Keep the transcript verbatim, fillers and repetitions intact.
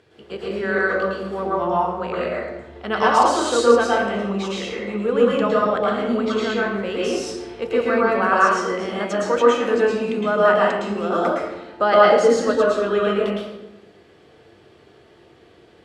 if you're looking for wall wear. And it also soaks up any moisture. You really don't want any moisture on your face if you're wearing glasses. And that's unfortunate for those of you who love that new look, but this is what's really going to